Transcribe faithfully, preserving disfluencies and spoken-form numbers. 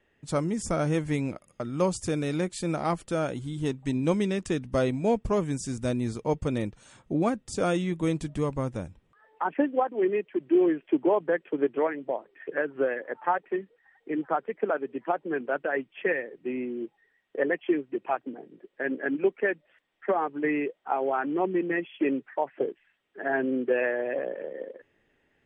Chamisa, having lost an election after he had been nominated by more provinces than his opponent. What are you going to do about that? I think what we need to do is to go back to the drawing board as a, a party, in particular the department that I chair, the elections department, and, and look at probably our nomination process and uh,